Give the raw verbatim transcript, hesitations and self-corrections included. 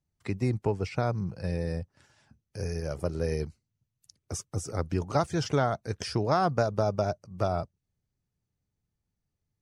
פקידים פה ושם, אבל אז, אז הביוגרפיה שלה קשורה ב, ב, ב, ב,